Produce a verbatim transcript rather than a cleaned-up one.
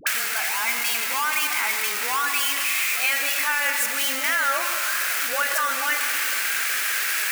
admin guanine, admin guanine, and because we know what's on what